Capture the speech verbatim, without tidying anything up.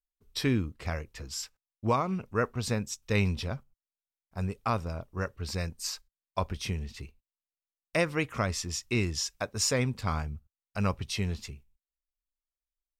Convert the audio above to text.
two characters. One represents danger and the other represents opportunity. Every crisis is, at the same time, an opportunity.